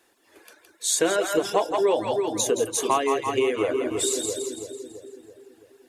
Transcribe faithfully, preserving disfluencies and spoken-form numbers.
Serve the hot rum to the tired heroes.